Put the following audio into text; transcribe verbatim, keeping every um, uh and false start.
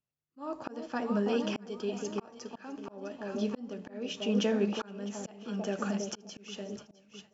More qualified Malay candidates ought to come forward given the very stringent requirements set in the Constitution.